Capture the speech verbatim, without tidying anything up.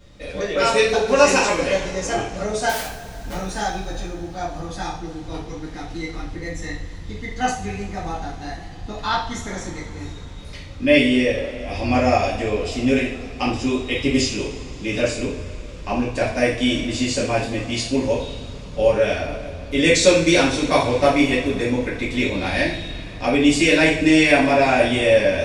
थोड़ा सा जैसा भरोसा भरोसा अभी बच्चे लोगों का भरोसा आप लोगों का ऊपर में काफी कॉन्फिडेंस है क्योंकि ट्रस्ट बिल्डिंग का बात आता है, तो आप किस तरह से देखते हैं? नहीं, ये हमारा जो सीनियर आमसू एक्टिविस्ट लोग लीडर्स लोग हम लोग चाहता है कि इसी समाज में पीसफुल हो और इलेक्शन भी आमसू का होता भी है तो डेमोक्रेटिकली होना है। अब इसी इतने हमारा ये